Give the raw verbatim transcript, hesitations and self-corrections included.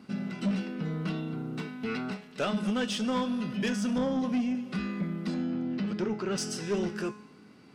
Там в ночном безмолвии вдруг расцвел